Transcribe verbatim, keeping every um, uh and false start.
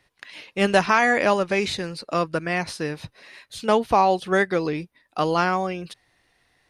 In the higher elevations of the massif, snow falls regularly, allowing